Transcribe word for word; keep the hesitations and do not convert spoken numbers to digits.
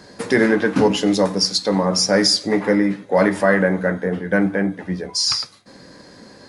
Related portions of the system are seismically qualified and contain redundant divisions.